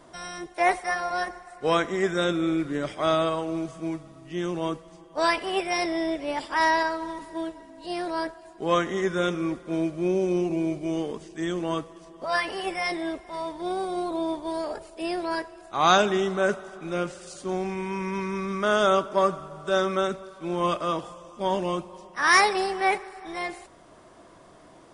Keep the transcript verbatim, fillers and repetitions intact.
انتثرت وإذا البحار فجرت وإذا البحار فجرت وإذا القبور بعثرت وإذا القبور بعثرت علمت نفس ما قدمت وأخرت علمت نفس